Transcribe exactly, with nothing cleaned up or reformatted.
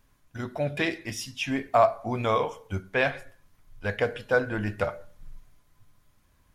Le comté est situé à au nord de Perth, la capitale de l'État.